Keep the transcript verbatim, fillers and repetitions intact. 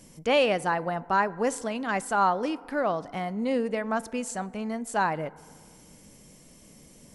Day as I went by whistling, I saw a leaf curled and knew there must be something inside it.